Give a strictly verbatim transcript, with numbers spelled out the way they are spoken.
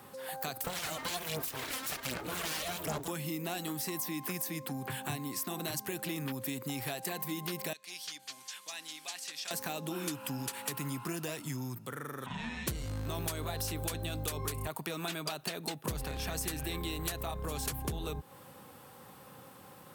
как твоя барница. Боги на нем все цветы цветут, они снова нас проклянут, ведь не хотят видеть, как их ебут. Ваня и Вася сейчас колдуют тут, это не продают. Бррр. Но мой вайб сегодня добрый, я купил маме Bottega просто. Сейчас есть деньги, нет вопросов, улыб.